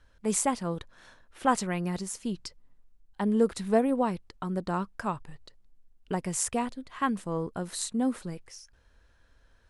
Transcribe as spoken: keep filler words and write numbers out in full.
They settled, fluttering at his feet, and looked very white on the dark carpet, like a scattered handful of snowflakes.